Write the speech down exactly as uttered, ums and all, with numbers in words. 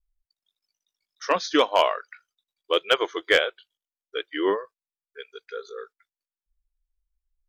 Trust your heart, but never forget that you're in the desert.